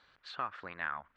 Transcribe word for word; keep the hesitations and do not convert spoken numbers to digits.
Softly now.